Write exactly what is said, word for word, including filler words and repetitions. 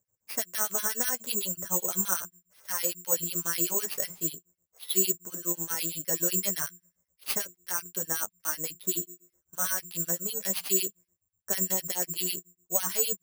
ꯁꯇꯚꯥꯍꯅꯒꯤ ꯅꯤꯡꯊꯧ ꯑꯃ ꯁꯥꯏ ꯄꯣꯂꯤꯃꯥꯏꯑꯣꯁ ꯑꯁꯤ ꯁ꯭ꯔꯤ ꯄꯨꯂꯨꯃꯥꯌꯤꯒ ꯂꯣꯏꯅꯅ ꯁꯛ ꯇꯥꯛꯇꯨꯅ ꯄꯥꯅꯈꯤ꯫ ꯃꯍꯥꯛꯀꯤ ꯃꯃꯤꯡ ꯑꯁꯤ ꯀꯟꯅꯗꯒꯤ ꯋꯥꯍꯩ